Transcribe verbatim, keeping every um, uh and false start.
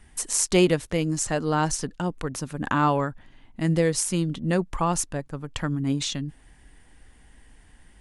state of things had lasted upwards of an hour, and there seemed no prospect of a termination.